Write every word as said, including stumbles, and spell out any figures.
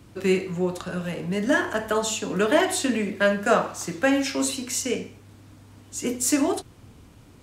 votre rêve. Mais là, attention, le rêve absolu, encore, ce n'est pas une chose fixée. C'est votre